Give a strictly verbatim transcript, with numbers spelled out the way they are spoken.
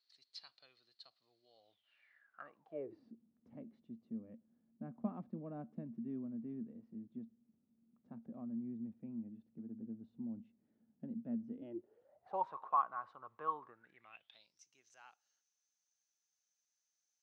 to tap over the top of a wall, and it gives texture to it. Now, quite often what I tend to do when I do this is just tap it on and use my finger just to give it a bit of a smudge, and it beds it in. It's also quite nice on a building that you might paint to give that